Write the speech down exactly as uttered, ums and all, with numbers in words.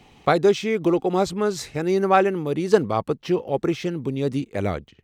پیدٲئشی گلوکوماہَس منٛز ہٮ۪نہٕ یِنہٕ والٮ۪ن مریضَن باپتھ چھِ آپریشن بنیٲدی علاج۔